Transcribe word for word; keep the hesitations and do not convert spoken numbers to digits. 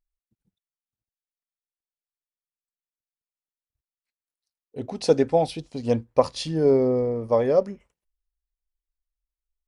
Écoute, ça dépend ensuite, parce qu'il y a une partie euh, variable.